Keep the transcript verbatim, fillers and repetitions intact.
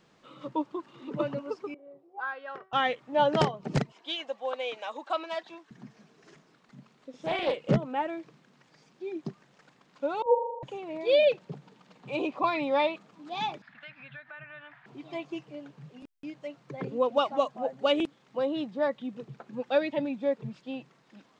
Run the mosquito. Alright, yo. Alright, no, no. Ski is the boy name. Now, who coming at you? Say it. It don't matter. Ski. Who? Can't hear you. Ain't he corny, right? Yes. You think he can jerk better than him? You yes. think he can? You think that he what, can what, what, what, when he when he jerk, you every time he jerk, you ski.